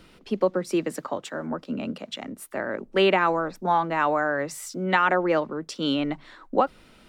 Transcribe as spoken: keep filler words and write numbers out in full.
people perceive as a culture in working in kitchens. They're late hours, long hours, not a real routine. What